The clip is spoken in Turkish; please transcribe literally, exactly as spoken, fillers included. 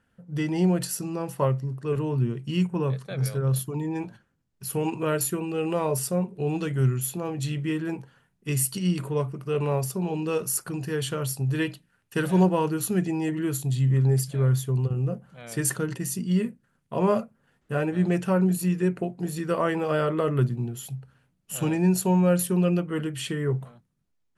deneyim açısından farklılıkları oluyor. İyi E kulaklık tabii mesela oluyor. Sony'nin son versiyonlarını alsan onu da görürsün ama J B L'in eski iyi kulaklıklarını alsan onda sıkıntı yaşarsın. Direkt Evet. telefona bağlıyorsun ve dinleyebiliyorsun J B L'in eski Evet. versiyonlarında. Evet. Ses kalitesi iyi ama yani bir Evet. metal müziği de pop müziği de aynı ayarlarla dinliyorsun. Evet. Sony'nin son versiyonlarında böyle bir şey yok. Evet.